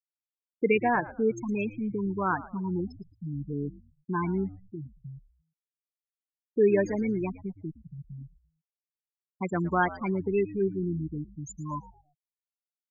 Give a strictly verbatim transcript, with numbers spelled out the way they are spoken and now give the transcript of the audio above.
그대가 그 자매의 행동과 경험을 시키는데 많이 쓰였다. 그 여자는 약했을지라도 가정과 자녀들을 돌보는 일에 있어서